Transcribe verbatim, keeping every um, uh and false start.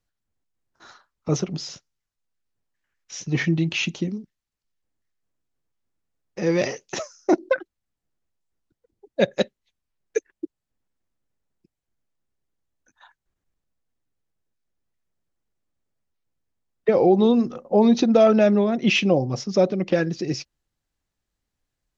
Hazır mısın? Düşündüğün kişi kim? Evet. Ya onun onun için daha önemli olan işin olması. Zaten o kendisi eski